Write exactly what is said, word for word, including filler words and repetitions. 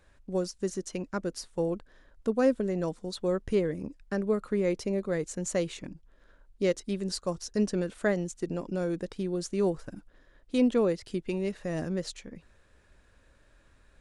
was visiting Abbotsford, the Waverley novels were appearing and were creating a great sensation. Yet even Scott's intimate friends did not know that he was the author. He enjoyed keeping the affair a mystery.